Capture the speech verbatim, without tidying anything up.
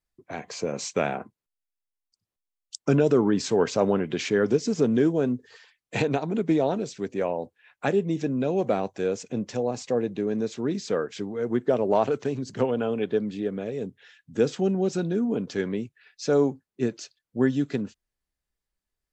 access that. Another resource I wanted to share, this is a new one, and I'm going to be honest with y'all. I didn't even know about this until I started doing this research. We've got a lot of things going on at M G M A, and this one was a new one to me. So it's where you can